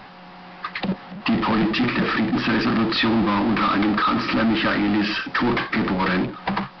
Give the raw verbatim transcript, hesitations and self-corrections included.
Die Politik der Friedensresolution war unter einem Kanzler Michaelis totgeboren.